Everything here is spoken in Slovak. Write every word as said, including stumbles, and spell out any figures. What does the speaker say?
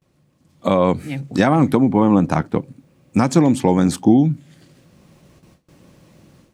Uh, ja vám k tomu poviem len takto. Na celom Slovensku